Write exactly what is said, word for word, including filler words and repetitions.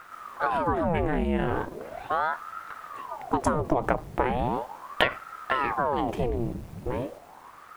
ยังไงอ่ะก็จะเอาตัวกลับไปเก็บอีกทีหนึ่งไหม